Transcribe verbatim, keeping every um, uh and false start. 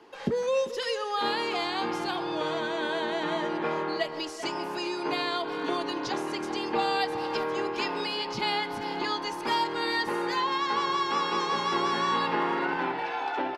Prove to you I am someone. Let me sing for you now, more than just sixteen bars. If you give me a chance, you'll discover a song.